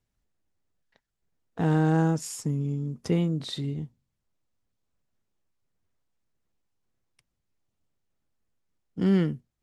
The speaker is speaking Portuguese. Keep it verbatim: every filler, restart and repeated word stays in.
Ah, sim, entendi. Hum.